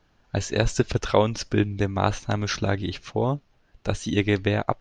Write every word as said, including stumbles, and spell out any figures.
Als erste vertrauensbildende Maßnahme schlage ich vor, dass Sie Ihr Gewehr ablegen.